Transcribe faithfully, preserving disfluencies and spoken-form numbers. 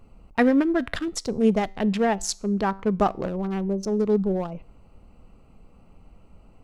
I remembered constantly that address from Doctor Butler when I was a little boy.